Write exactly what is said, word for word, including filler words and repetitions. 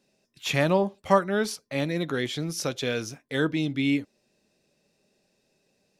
channel partners and integrations such as Airbnb,